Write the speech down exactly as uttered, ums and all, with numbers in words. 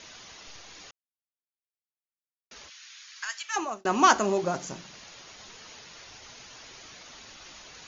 А тебя можно матом ругаться.